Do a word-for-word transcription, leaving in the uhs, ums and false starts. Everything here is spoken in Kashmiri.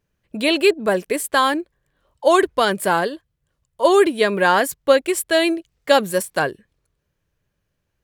گِلگِت بلتِستان، اوٚڑ پٲنٛژال، اوٚڑ یمراز پٲکِستٲنؠ قبضس تل۔